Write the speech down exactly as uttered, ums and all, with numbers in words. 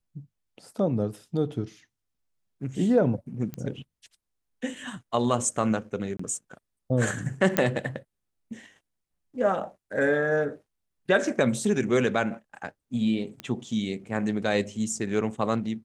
Standart, nötr. İyi ama. Yani. Allah standarttan ayırmasın. Ya e, gerçekten bir süredir böyle ben iyi, çok iyi, kendimi gayet iyi hissediyorum falan deyip